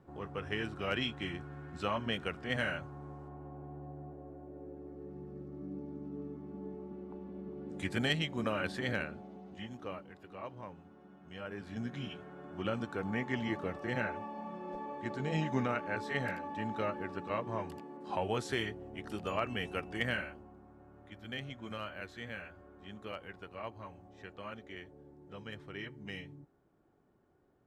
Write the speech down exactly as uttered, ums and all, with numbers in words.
और परहेजगारी के जाम में करते हैं। कितने ही गुनाह ऐसे हैं जिनका इर्तिकाब हम मियारे जिंदगी बुलंद करने के लिए करते हैं। कितने ही गुनाह ऐसे हैं जिनका इर्तिकाब हम हवस-ए इक़्तिदार में करते हैं। कितने ही गुनाह ऐसे हैं जिनका इर्तिकाब हम शैतान के दमे फरेब में